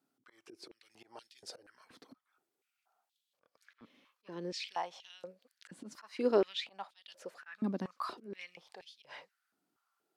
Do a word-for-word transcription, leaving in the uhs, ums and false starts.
betet, sondern jemand in seinem Auftrag. Johannes Schleicher, es ist verführerisch, hier noch weiter zu fragen, aber dann kommen wir nicht durch Ihr